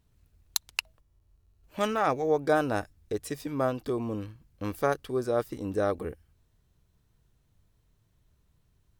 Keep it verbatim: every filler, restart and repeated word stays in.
Hɔn a wɔwɔ Ghana etsifi mantɔw mu no mmfa towdze afe ndzi agor.